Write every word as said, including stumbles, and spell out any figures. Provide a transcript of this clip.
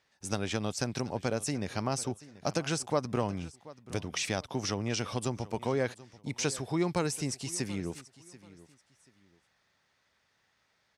Znaleziono centrum operacyjne Hamasu, a także skład broni. Według świadków żołnierze chodzą po pokojach i przesłuchują palestyńskich cywilów.